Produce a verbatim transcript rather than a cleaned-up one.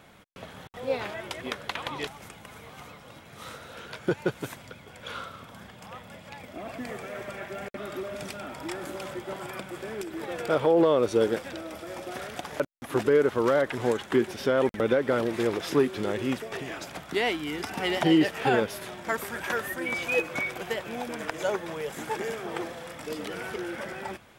Yeah. Yeah. You just... Now, hold on a second. Forbid if a racking horse gets a saddlebred, that guy won't be able to sleep tonight. He's pissed. Yeah, he is. Hey, that, He's that, pissed. Her, her, her friendship with that woman is over with.